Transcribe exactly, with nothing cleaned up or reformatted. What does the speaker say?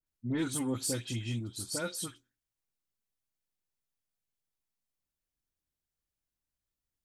Mesmo você atingindo o sucesso?